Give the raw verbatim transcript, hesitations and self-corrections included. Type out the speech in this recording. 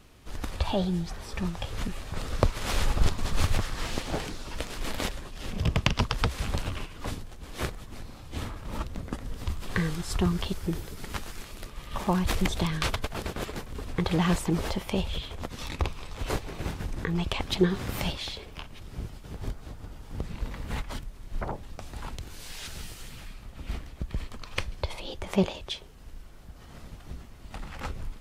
tames the Storm Kitten. And the Storm Kitten quietens down and allows them to fish. And they catch enough fish. To feed the village.